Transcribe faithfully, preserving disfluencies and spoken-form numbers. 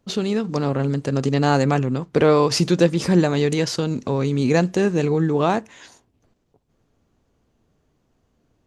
Estados Unidos, bueno, realmente no tiene nada de malo, ¿no? Pero si tú te fijas, la mayoría son o inmigrantes de algún lugar.